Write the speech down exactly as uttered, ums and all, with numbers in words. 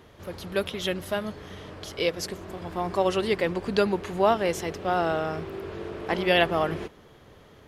Enfin, qui bloque les jeunes femmes. Et parce que enfin, encore aujourd'hui, il y a quand même beaucoup d'hommes au pouvoir et ça aide pas à, à libérer la parole.